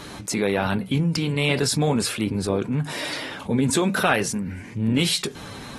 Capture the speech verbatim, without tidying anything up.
neunziger Jahren in die Nähe des Mondes fliegen sollten, um ihn zu umkreisen. Nicht